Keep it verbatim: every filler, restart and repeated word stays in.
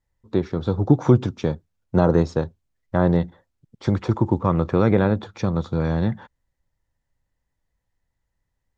değişiyor. Mesela hukuk full Türkçe neredeyse. Yani çünkü Türk hukuku anlatıyorlar. Genelde Türkçe anlatılıyor yani.